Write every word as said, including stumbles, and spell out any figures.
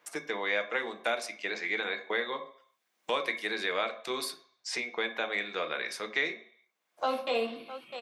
te voy a preguntar si quieres seguir en el juego o te quieres llevar tus cincuenta mil dólares, ¿ok? Ok, ok.